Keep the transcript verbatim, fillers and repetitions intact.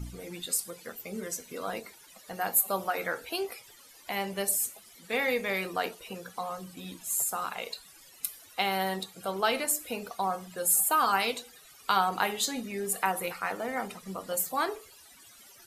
maybe just with your fingers if you like. And that's the lighter pink, and this very, very light pink on the side. And the lightest pink on the side, um, I usually use as a highlighter. I'm talking about this one.